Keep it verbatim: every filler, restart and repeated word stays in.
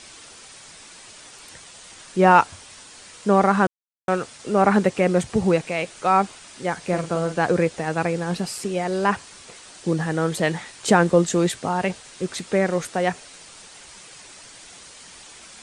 Ja Noorahan, on, Noorahan tekee myös puhujakeikkaa ja kertoo mm-hmm. tätä yrittäjätarinaansa siellä, kun hän on sen Jungle Juice Barin yksi perustaja.